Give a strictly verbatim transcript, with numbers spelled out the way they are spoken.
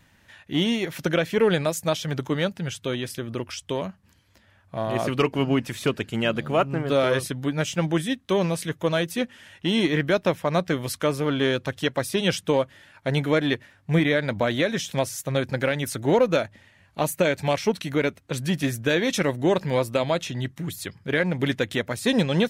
И фотографировали нас с нашими документами, что если вдруг что... Если вдруг вы будете все-таки неадекватными, да, то... если начнем бузить, то нас легко найти. И ребята, фанаты, высказывали такие опасения, что они говорили, мы реально боялись, что нас остановят на границе города, оставят маршрутки и говорят, ждите до вечера, в город мы вас до матча не пустим. Реально были такие опасения, но нет,